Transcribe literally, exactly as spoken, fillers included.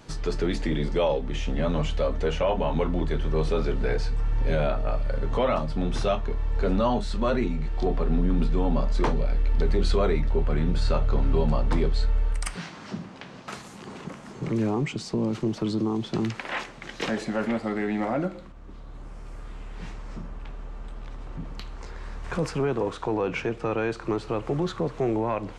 Tas tev iztīrīs galvu bišķiņ, ja, no šitām te šaubām, varbūt, ja tu to sadzirdēsi. Jā, Korāns mums saka, ka nav svarīgi, ko par jums domā cilvēki, bet ir svarīgi, ko par jums saka un domā Dievs. Jā, šis cilvēks mums ir zināms, jā. Teiksim, vajag nosaukt viņu vārdu? Kāds ir viedoklis, kolēģi? Šī ir tā reize, kad mēs varētu publiskot kungu vārdu?